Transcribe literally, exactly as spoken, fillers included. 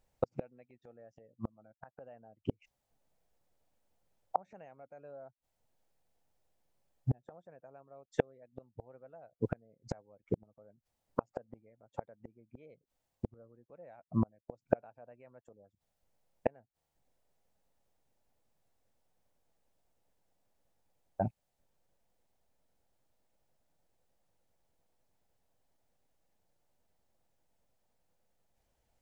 Cigarette নাকি চলে আসে মা মানে থাকতে দেয় না আরকি। সমস্যা নাই আমরা তাহলে আ হ্যাঁ, সমস্যা নাই। তাহলে আমরা হচ্ছে ওই একদম ভোরবেলা ওখানে যাবো আরকি মনে করেন পাঁচ টার দিকে বা ছয় টার দিকে গিয়ে ঘোরাঘুরি করে আ মানে কোস্ট গার্ড আসার আগে আমরা চলে আসবো। তাই না? আ